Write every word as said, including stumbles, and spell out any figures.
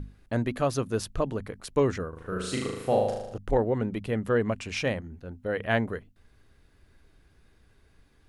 And because of this public exposure of her secret fault, the poor woman became very much ashamed and very angry.